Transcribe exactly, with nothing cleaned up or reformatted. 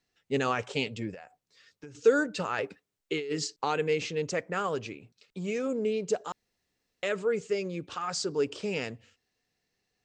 You know, I can't do that. The third type is automation and technology. You need to automate everything you possibly can